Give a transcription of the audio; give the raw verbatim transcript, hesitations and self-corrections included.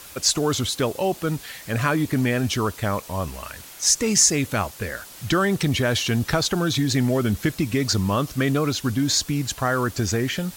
but stores are still open, and how you can manage your account online. Stay safe out there. During congestion, customers using more than fifty gigs a month may notice reduced speeds prioritization.